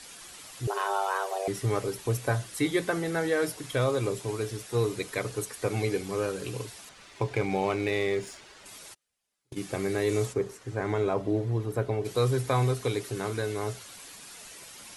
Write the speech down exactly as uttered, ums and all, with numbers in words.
Va, va, va, buenísima respuesta. Sí, yo también había escuchado de los sobres estos de cartas que están muy de moda, de los Pokémones. Y también hay unos juguetes que se llaman la Bubus, o sea, como que todas estas ondas coleccionables, ¿no?